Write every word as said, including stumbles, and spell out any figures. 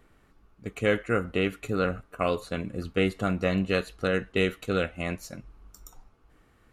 The character of Dave "Killer" Carlson is based on then-Jets player Dave "Killer" Hansen.